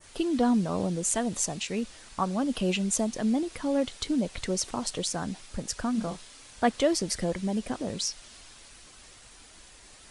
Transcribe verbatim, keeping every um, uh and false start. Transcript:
King Domno in the seventh century on one occasion sent a many-colored tunic to his foster son, Prince Congo, like Joseph's coat of many colors.